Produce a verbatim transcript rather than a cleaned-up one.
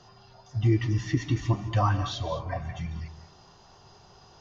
Due to the fifty-foot dinosaur ravaging the